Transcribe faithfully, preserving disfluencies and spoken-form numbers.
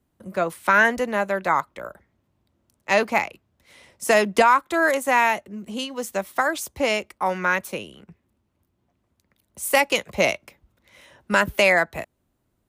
Go find another doctor. Okay. So doctor is at, he was the first pick on my team. Second pick, my therapist.